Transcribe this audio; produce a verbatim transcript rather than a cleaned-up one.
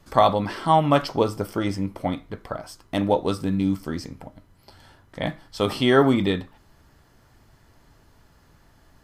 problem, how much was the freezing point depressed and what was the new freezing point. Okay, so here we did